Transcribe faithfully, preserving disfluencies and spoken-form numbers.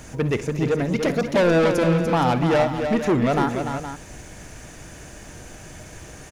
เป็นเด็กสักทีได้ไหมนี่แกก็โตจนหมาเลียไม่ถึงแล้วนะ